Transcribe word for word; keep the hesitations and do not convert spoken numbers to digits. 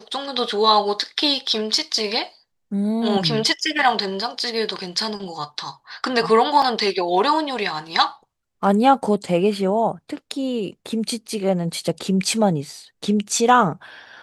종류도 좋아하고 특히 김치찌개? 어, 음. 김치찌개랑 된장찌개도 괜찮은 것 같아. 근데 아, 그런 거는 되게 어려운 요리 아니야? 아니야, 그거 되게 쉬워. 특히 김치찌개는 진짜 김치만 있어. 김치랑